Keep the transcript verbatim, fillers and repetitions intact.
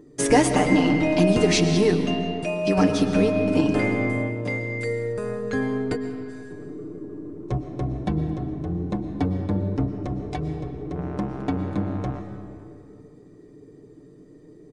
Discuss that name, and either should you, if you want to keep breathing.